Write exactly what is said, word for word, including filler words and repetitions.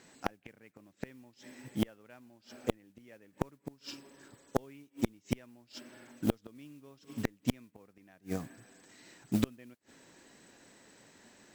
al que reconocemos y adoramos en el día del Corpus, hoy iniciamos los domingos del tiempo ordinario, donde